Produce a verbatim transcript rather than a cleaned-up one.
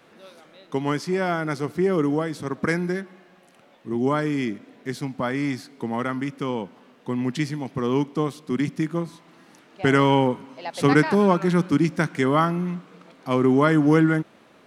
Como decía Ana Sofía, Uruguay sorprende. Uruguay es un país, como habrán visto, con muchísimos productos turísticos, pero sobre todo aquellos turistas que van a Uruguay vuelven